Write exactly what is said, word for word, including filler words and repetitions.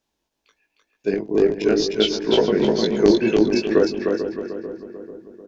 They were just destroying my code.